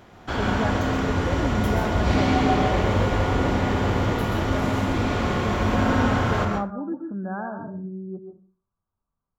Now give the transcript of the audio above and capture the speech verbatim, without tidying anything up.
будущем, да, и